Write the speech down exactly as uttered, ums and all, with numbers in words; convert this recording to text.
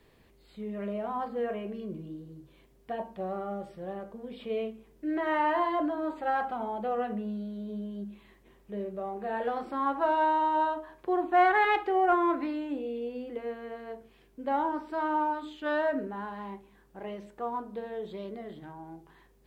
Sur les onze heures et minuit, papa sera couché, maman sera endormie. Le bon galant s'en va pour faire un tour en ville. Dans son chemin, risquant de jeunes gens,